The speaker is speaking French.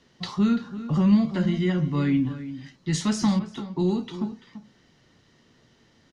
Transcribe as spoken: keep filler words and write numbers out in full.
Entre eux remonte la rivière Boyne. Les soixante autres